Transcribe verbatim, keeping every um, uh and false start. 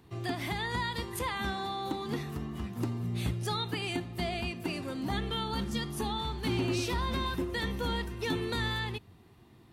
The hell out of town. Don't be a baby, remember what you told me. Shut up and put your